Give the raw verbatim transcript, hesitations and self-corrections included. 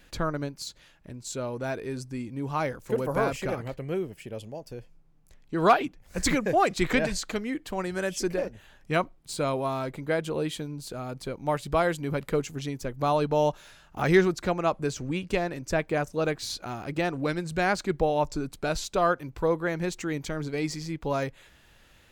tournaments, and so that is the new hire for Whit Babcock. She doesn't have to move if she doesn't want to. You're right. That's a good point. She could yeah. just commute twenty minutes she a day. Could. Yep. So uh, congratulations uh, to Marcy Byers, new head coach of Virginia Tech Volleyball. Uh, here's what's coming up this weekend in Tech Athletics. Uh, again, women's basketball off to its best start in program history in terms of A C C play.